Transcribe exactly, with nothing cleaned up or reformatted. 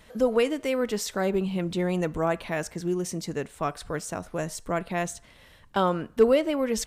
The way that they were describing him during the broadcast, because we listened to the Fox Sports Southwest broadcast, um, the way they were describing